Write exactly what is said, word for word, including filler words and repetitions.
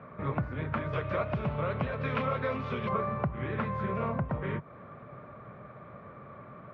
Цветы заката, проклятый ураган судьбы, верите нам.